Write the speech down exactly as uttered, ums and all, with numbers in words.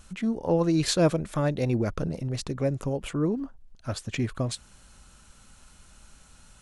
"Did you or the servant find any weapon in Mister Glenthorpe's room?" asked the Chief Constable.